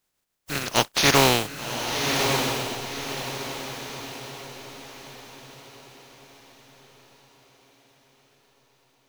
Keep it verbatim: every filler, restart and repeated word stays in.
음, 억지로,